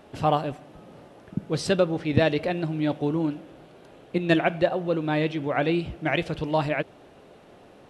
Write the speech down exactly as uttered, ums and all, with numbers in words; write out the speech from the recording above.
الفرائض. والسبب في ذلك أنهم يقولون إن العبد أول ما يجب عليه معرفة الله عز وجل